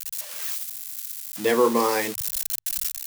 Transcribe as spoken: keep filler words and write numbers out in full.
Never mind.